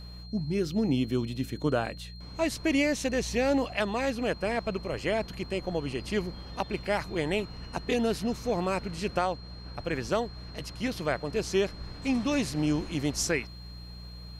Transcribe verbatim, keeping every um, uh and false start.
o mesmo nível de dificuldade. A experiência desse ano é mais uma etapa do projeto que tem como objetivo aplicar o Enem apenas no formato digital. A previsão é de que isso vai acontecer em dois mil e vinte e seis.